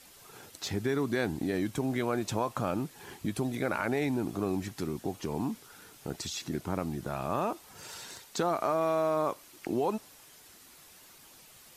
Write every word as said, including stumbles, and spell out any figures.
제대로 된 예, 유통기간이 정확한 유통기간 안에 있는 그런 음식들을 꼭 좀 어, 드시길 바랍니다. 자, 아, 원